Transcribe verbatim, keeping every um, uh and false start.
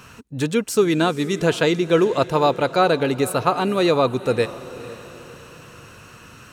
ಜುಜುಟ್ಸುವಿನ ವಿವಿಧ ಶೈಲಿಗಳು ಅಥವಾ ಪ್ರಕಾರಗಳಿಗೆ ಸಹ ಅನ್ವಯವಾಗುತ್ತದೆ.